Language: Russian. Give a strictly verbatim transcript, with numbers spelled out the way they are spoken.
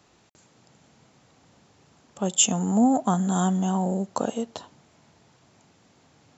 почему она мяукает